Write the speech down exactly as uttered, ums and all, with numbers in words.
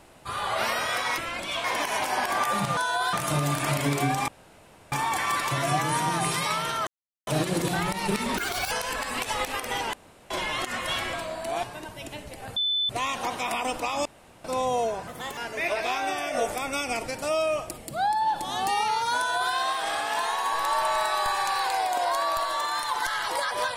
Datang ke harap laut tuh. Bukangan, bukangan, ngerti tuh.